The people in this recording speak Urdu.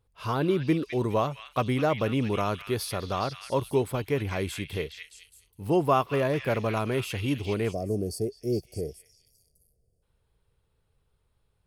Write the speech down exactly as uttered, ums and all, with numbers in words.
ہانی بن عروہ قبیلہ بنی مراد کے سردار اور کوفہ کے رہائشی تھے، وہ واقعۂ کربلا میں شہید ہونے والوں میں سے ایک تھے۔